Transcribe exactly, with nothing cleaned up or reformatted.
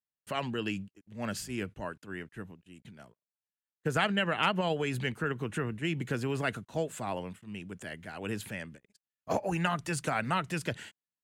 if I'm really want to see a part three of Triple G Canelo. Because I've never, I've always been critical of Triple G because it was like a cult following for me with that guy, with his fan base. Oh, he knocked this guy, knocked this guy.